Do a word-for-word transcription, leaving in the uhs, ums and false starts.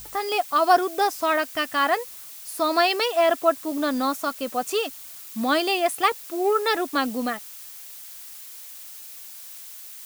विमानले अवरुद्ध सडकका कारण समयमै एयरपोर्ट पुग्न नसकेपछि मैले यसलाई पूर्ण रूपमा गुमाएँ।